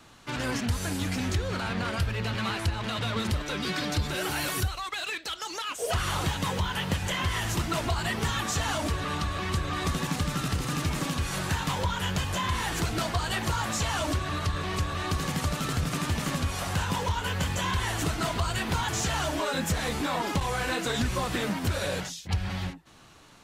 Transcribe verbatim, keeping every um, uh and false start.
There is nothing you can do that I've not already done to myself. No, there is nothing you can do that I have not already done to myself. Never wanted to dance with nobody, not you. Never wanted to dance with nobody but you. Never wanted to dance with nobody but you. Wouldn't take no for an answer, you fucking bitch.